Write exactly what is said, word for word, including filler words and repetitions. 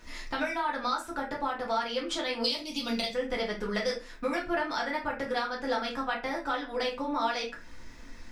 தமிழ்நாடு மாசு கட்டுப்பாட்டு வாரியம் சென்னை உயர்நீதிமன்றத்தில் தெரிவித்துள்ளது. விழுப்புரம் அதனப்பட்டு கிராமத்தில் அமைக்கப்பட்ட கல் உடைக்கும் ஆலை